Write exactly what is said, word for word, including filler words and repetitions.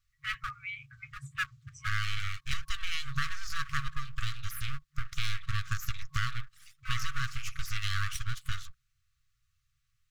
É, comigo, me bastante. É, eu também, várias vezes eu acabo comprando assim, porque é facilitado, mas eu gosto de cozinhar, eu acho gostoso.